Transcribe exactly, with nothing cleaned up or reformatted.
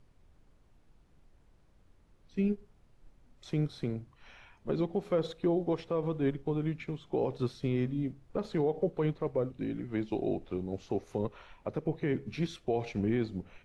Sim, sim, sim. Mas eu confesso que eu gostava dele quando ele tinha os cortes, assim, ele, assim, eu acompanho o trabalho dele vez ou outra, eu não sou fã, até porque de esporte mesmo.